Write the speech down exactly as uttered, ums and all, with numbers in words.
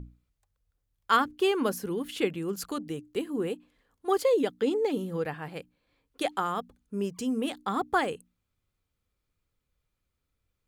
आपके मसरूफ शेड्यूल्स को देखते हुए, मुझे यकीन नहीं हो रहा है कि आप मीटिंग में आ पाए।